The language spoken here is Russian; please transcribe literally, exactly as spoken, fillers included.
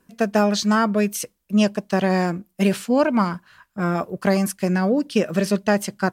Это должна быть некоторая реформа украинской науки, в результате которой